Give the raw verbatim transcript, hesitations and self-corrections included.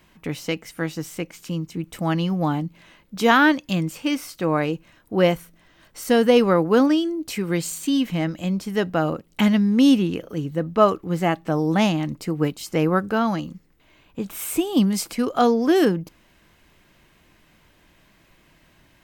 chapter six, verses sixteen through twenty-one, John ends his story with, "So they were willing to receive him into the boat, and immediately the boat was at the land to which they were going." It seems to allude